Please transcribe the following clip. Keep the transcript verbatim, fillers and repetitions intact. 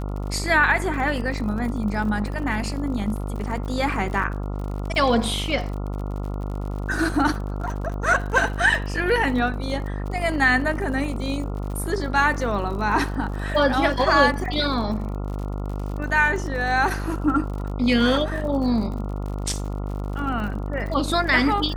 是啊，而且还有一个什么问题你知道吗？这个男生的年纪比他爹还大。哎呦我去是不是很牛逼？那个男的可能已经四十八九了吧？我去，好恶心哦！读大学。哟。嗯，对。我说难听，